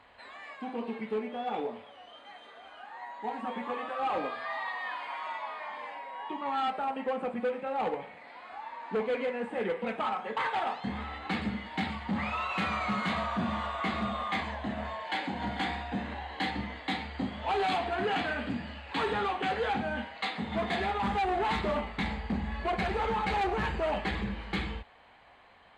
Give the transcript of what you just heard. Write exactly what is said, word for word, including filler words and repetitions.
Tú con tu pistolita de agua. Con esa pistolita de agua. Tú me vas a matar a mí con esa pistolita de agua. Lo que viene en serio, prepárate, ¡mátala! Oye lo que viene, oye lo que viene, porque yo no ando jugando, porque yo no ando jugando.